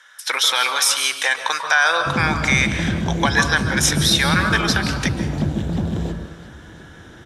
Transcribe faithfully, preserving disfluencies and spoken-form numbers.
o algo así, ¿te han contado como que, o cuál es la percepción de los arquitectos?